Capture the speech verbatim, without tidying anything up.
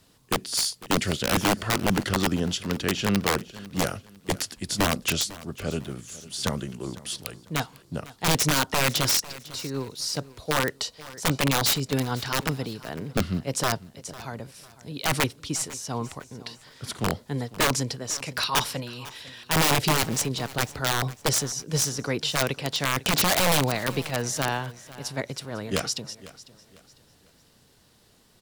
it's interesting. I think partly because of the instrumentation, but yeah, it's it's not just repetitive sounding loops. Like no, no, and it's not there just to support something else she's doing on top of it. Even mm-hmm. it's a it's a part of every piece is so important. That's cool, and it builds into this cacophony. I mean, if you haven't seen Jet Black Pearl, this is this is a great show to catch her catch her anywhere because uh, it's very it's really interesting. Yeah.